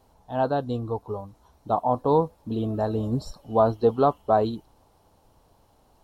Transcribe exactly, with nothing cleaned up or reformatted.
Another Dingo clone, the Otto Blindalings, was developed by